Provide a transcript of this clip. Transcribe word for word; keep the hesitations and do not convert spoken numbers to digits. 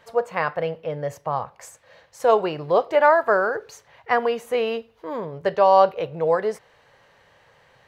what's happening in this box. So we looked at our verbs and we see, hmm, the dog ignored his